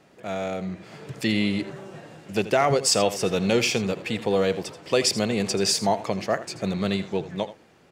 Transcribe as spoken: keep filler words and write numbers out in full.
Um, the The DAO itself, so the notion that people are able to place money into this smart contract and the money will not